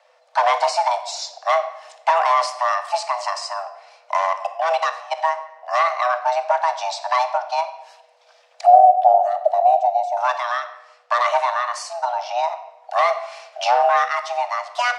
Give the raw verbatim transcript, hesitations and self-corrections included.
com antecedentes, né? Então, esta fiscalização uh, única vida, né, é uma coisa importantíssima, daí porque, muito rapidamente, eu vou até lá para revelar a simbologia, né, de uma atividade que é